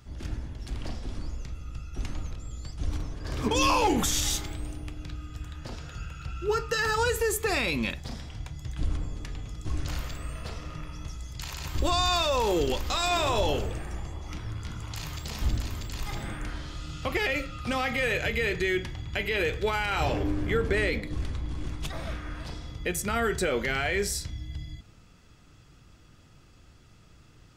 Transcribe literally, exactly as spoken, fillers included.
Oh, sh what the hell is this thing? Whoa! Oh! Okay. No, I get it. I get it, dude. I get it. Wow. You're big. It's Naruto, guys.